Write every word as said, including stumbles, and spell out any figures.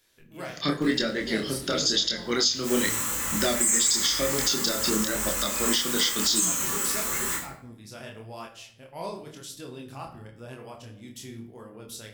ফাঁকুড়ি জাদেকে হত্যার চেষ্টা করেছিল বলে দাবি দেশটির সর্বোচ্চ জাতীয় নিরাপত্তা পরিষদের সচিব। I had to watch, all of which are still in copyright, but I had to watch on YouTube or a website